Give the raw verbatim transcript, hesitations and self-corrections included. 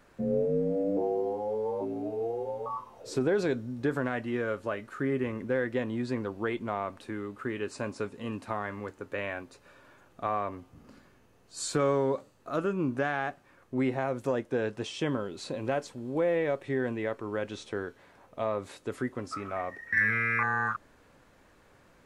So there's a different idea of like creating, there again, using the rate knob to create a sense of in time with the band. Um, so other than that, we have like the, the shimmers, and that's way up here in the upper register of the frequency knob.